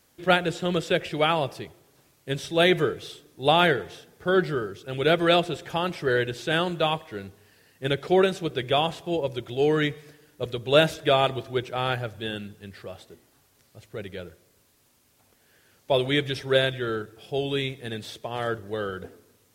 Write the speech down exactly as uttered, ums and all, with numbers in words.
practice homosexuality, enslavers, liars, perjurers, and whatever else is contrary to sound doctrine in accordance with the gospel of the glory of the blessed God with which I have been entrusted. Let's pray together. Father, we have just read your holy and inspired word.